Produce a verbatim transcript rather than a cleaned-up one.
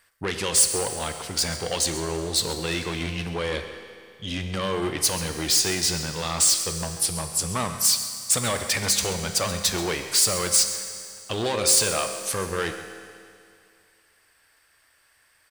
regular sport, like for example Aussie rules or league or union, where you know it's on every season and lasts for months and months and months. Something like a tennis tournament's only two weeks, so it's a lot of setup for a very